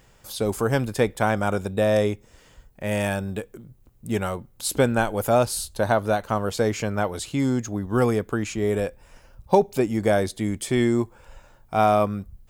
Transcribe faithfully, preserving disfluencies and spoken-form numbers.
So for him to take time out of the day and, you know, spend that with us to have that conversation, that was huge. We really appreciate it. Hope that you guys do too. Um,